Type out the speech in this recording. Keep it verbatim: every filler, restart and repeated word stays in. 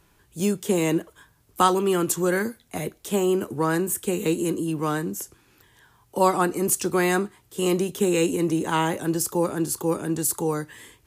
You can follow me on Twitter at Kane Runs, K A N E Runs, or on Instagram, Candy, K A N D I, underscore, underscore, underscore,